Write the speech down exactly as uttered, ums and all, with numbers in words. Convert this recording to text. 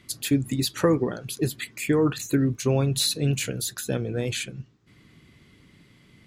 to these programs is procured through joint entrance examination.